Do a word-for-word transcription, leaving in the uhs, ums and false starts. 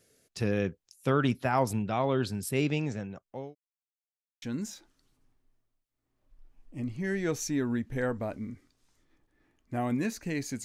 to thirty thousand dollars in savings and oh. And here you'll see a repair button. Now in this case, it's